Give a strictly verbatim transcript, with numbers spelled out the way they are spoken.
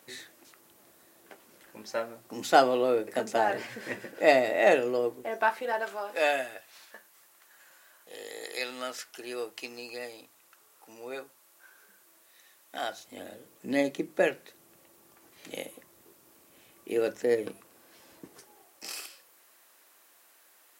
Começava? Começava logo a cantar. É, era logo. Era para afinar a voz. É. Ele não se criou aqui ninguém como eu. Ah, senhora, nem aqui perto. É. Eu até...